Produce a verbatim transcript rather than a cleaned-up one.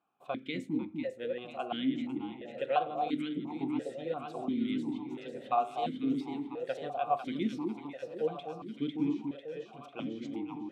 vergessen, wenn wir jetzt allein sind. Jetzt gerade wenn wir jetzt improvisieren, so wie wesentliche Phase, dass wir uns einfach vergessen und Rhythmus ins Blaue spielen.